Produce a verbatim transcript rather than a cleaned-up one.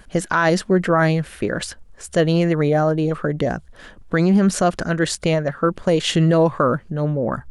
His eyes were dry and fierce, studying the reality of her death, bringing himself to understand that her place should know her no more.